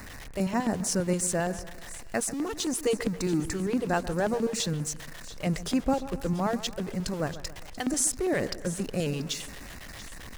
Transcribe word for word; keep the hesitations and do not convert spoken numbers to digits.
They had, so they said, as much as they could do to read about the revolutions and keep up with the march of intellect and the spirit of the age.